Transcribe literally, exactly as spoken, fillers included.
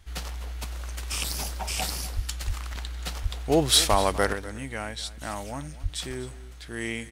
Wolves follow better than you guys. Now, one, two, three.